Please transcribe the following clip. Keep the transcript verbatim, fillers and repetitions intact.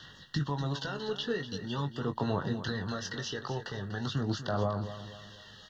Tipo, me gustaban mucho de niño, pero como entre más crecía, como que menos me gustaban.